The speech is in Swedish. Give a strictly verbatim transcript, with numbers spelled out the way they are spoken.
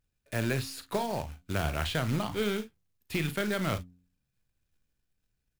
eller ska lära känna. Mm. Tillfälliga möten